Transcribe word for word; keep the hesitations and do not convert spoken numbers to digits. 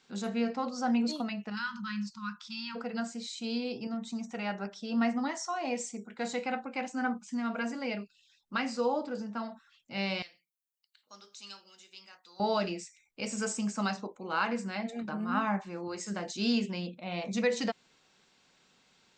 Eu já via todos os amigos Sim. comentando, ainda estou aqui, eu querendo assistir e não tinha estreado aqui, mas não é só esse, porque eu achei que era porque era cinema, cinema brasileiro. Mas outros, então, quando tinha algum de Vingadores, esses assim que são mais populares, né? Tipo da Uhum. Marvel, esses da Disney, é, divertidamente